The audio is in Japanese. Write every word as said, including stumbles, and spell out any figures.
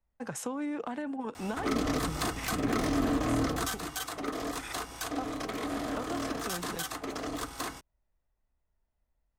なんかそういうあれもないんですね。あ、私たちの時代